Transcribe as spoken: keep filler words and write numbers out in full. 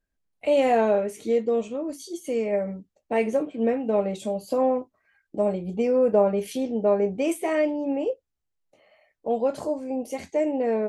Et euh, ce qui est dangereux aussi, c'est euh, par exemple même dans les chansons, dans les vidéos, dans les films, dans les dessins animés, on retrouve une certaine,